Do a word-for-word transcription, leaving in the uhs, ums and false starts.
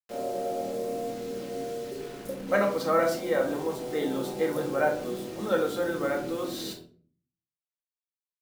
Bueno, pues ahora sí hablemos de los héroes baratos. Uno de los héroes baratos